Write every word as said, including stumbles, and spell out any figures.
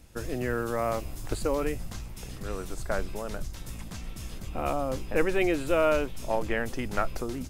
In your uh, facility? Really, the sky's the limit. Uh, everything is uh, all guaranteed not to leak.